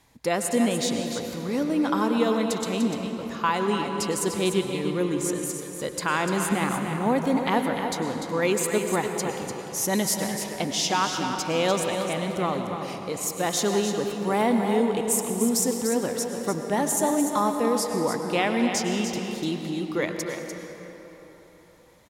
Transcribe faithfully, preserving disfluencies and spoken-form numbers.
Destination for thrilling audio entertainment with highly anticipated new releases. The time is now more than ever to embrace the breathtaking, sinister, and shocking tales that can enthrall you, especially with brand new exclusive thrillers from best-selling authors who are guaranteed to keep you gripped.